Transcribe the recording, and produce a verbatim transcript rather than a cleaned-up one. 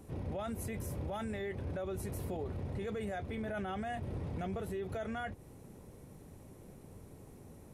One six one eight double six four. ठीक है भाई, हैप्पी मेरा नाम है, नंबर सेव करना।